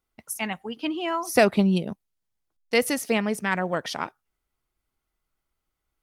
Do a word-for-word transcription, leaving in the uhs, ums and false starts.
And if we can heal, so can you. This is Families Matter Workshop.